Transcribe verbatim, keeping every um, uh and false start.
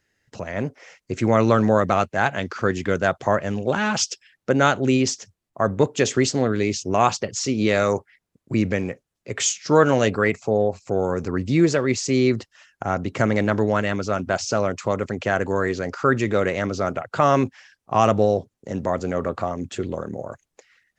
plan. If you want to learn more about that, I encourage you to go to that part. And last but not least, our book just recently released, Lost at C E O. We've been extraordinarily grateful for the reviews that we received, uh, becoming a number one Amazon bestseller in twelve different categories. I encourage you to go to amazon dot com, Audible, and barnes and noble dot com to learn more.